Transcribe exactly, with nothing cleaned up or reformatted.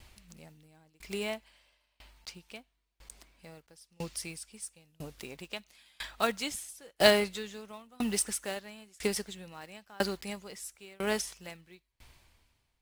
ये हमने यहाँ लिख लिया है, ठीक है। और पर स्मूथ सी इसकी स्किन होती है, ठीक है। और जिस जो जो राउंड हम डिस्कस कर रहे हैं जिसकी वजह से कुछ बीमारियां काज होती हैं वो स्केरस लैम्ब्री